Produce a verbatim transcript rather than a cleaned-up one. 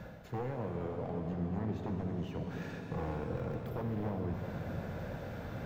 Faire euh, en diminuant les stocks de munitions. Euh, trois milliards, oui.